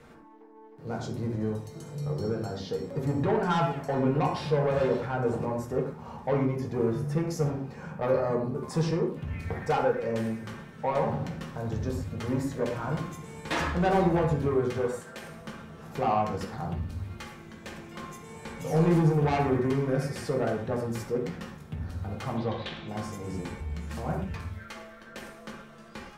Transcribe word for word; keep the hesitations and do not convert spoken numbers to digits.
And that should give you a really nice shape. If you don't have, or you're not sure whether your pan is non-stick, all you need to do is take some uh, um, tissue, dab it in oil, and just grease your pan. And then all you want to do is just flour this pan. The only reason why we're doing this is so that it doesn't stick and it comes up nice and easy. Alright?